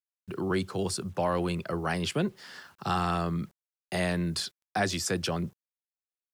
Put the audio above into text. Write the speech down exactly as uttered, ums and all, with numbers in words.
recourse borrowing arrangement. Um, and as you said, John,